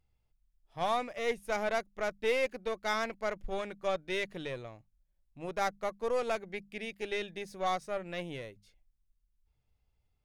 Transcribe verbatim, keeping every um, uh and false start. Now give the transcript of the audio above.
हम एहि सहरक प्रत्येक दोकान पर फोन कऽ देखि लेलहुँ मुदा ककरो लग बिक्रीक लेल डिशवॉशर नहि अछि।